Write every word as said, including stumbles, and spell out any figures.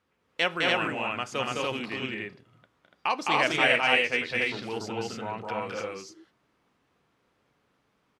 everyone, everyone myself, myself included, included, obviously, obviously had high, high expectations for Wilson, Wilson Broncos. Broncos.